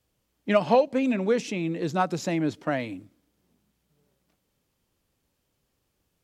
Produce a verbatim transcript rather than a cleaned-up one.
You know, hoping and wishing is not the same as praying.